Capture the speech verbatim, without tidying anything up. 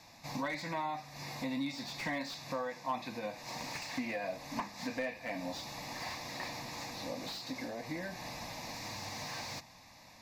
razor knife and then use it to transfer it onto the the, uh, the bed panels. So I'll just stick it right here.